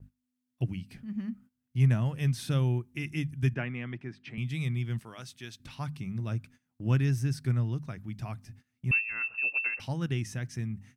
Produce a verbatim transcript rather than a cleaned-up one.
a week. Mm-hmm. You know, and so it, it the dynamic is changing, and even for us just talking, like, what is this going to look like? We talked, you know, holiday sex, and